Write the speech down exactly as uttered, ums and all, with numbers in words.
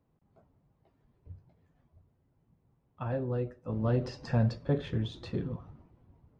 I like the light tent pictures too.